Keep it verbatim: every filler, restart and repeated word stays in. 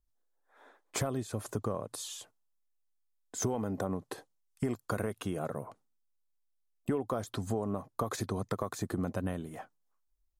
Chalice of the Gods. Suomentanut Ilkka Rekiaro. Julkaistu vuonna kaksituhattakaksikymmentäneljä.